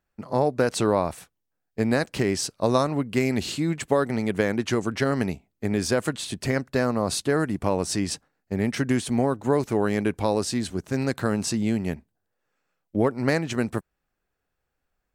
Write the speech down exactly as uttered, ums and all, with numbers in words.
and all bets are off. In that case, Hollande would gain a huge bargaining advantage over Germany in his efforts to tamp down austerity policies and introduce more growth-oriented policies within the currency union. Wharton Management